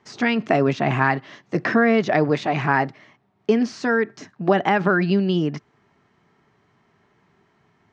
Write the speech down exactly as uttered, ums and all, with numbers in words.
strength I wish I had, the courage I wish I had. Insert whatever you need.